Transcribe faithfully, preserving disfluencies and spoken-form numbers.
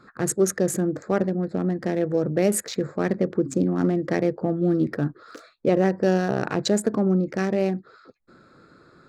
A spus că sunt foarte mulți oameni care vorbesc și foarte puțini oameni care comunică. Iar dacă această comunicare